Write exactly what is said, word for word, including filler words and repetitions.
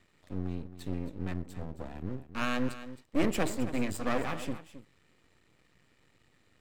for me to mentor them. And the interesting thing is that I actually